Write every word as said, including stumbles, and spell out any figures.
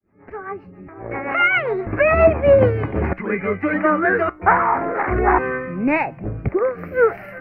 Hey, baby! Twinkle, twinkle, little... Ned.